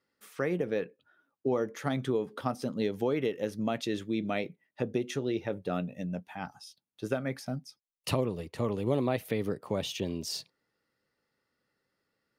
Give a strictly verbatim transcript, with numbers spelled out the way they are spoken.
afraid of it or trying to constantly avoid it as much as we might habitually have done in the past. Does that make sense? Totally, totally. One of my favorite questions